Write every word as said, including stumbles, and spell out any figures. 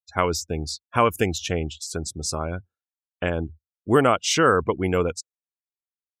how is things, how have things changed since Messiah? And we're not sure, but we know that